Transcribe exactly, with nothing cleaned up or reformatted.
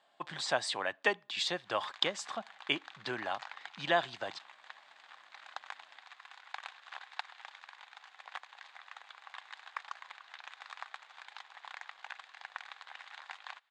propulsa sur la tête du chef d'orchestre et, de là, il arriva à